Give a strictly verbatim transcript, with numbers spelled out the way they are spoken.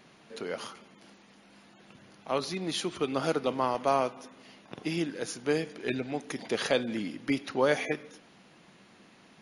يا أخي. عاوزين نشوف النهاردة مع بعض ايه الاسباب اللي ممكن تخلي بيت واحد